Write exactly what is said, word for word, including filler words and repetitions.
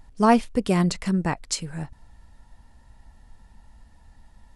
Life began to come back to her.